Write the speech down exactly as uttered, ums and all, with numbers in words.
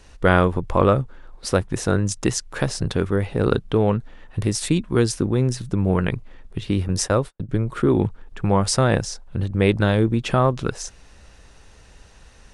brow of Apollo was like the sun's disk crescent over a hill at dawn, and his feet were as the wings of the morning, but he himself had been cruel to Marsyas, and had made Niobe childless.